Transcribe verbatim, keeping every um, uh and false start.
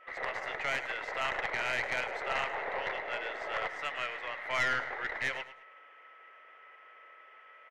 Must have tried to stop the guy, got him stopped, and told him that his uh, semi was on fire, able